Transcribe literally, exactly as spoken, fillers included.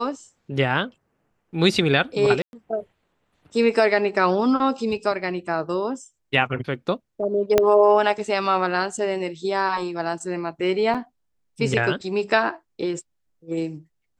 Ya, muy similar, eh, vale. química orgánica uno, química orgánica dos. Ya, perfecto. También llevo una que se llama balance de energía y balance de materia, Ya, físico-química, este,